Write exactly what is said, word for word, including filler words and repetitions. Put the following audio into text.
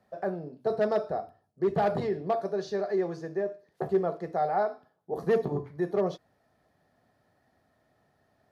أن تتمتع بتعديل مقدرة الشرائية والزيادات كما القطاع العام وخذيته دي ترونش